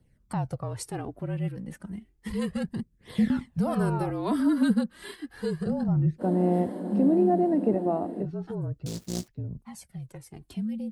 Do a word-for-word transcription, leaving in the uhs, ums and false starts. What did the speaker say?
カーとかはしたら怒られるんですかね。どうなんだろう。どうなんですかね。煙が出なければ良さそうな気もしますけど。確かに確かに煙